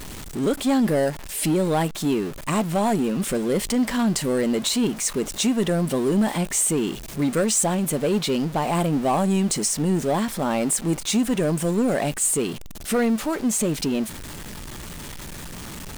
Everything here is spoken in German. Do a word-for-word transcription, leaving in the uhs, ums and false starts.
Look younger, feel like you. Add volume for lift and contour in the cheeks with Juvederm Voluma X C. Reverse signs of aging by adding volume to smooth laugh lines with Juvederm Volure X C. For important safety information,